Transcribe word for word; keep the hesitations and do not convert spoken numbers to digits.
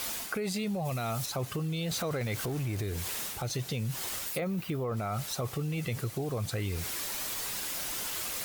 Crazy महना सावथुननि सावरायनायखौ लिरो फारसेथिं एम किबर्ना सावथुननि देंखोखौ रनसायो।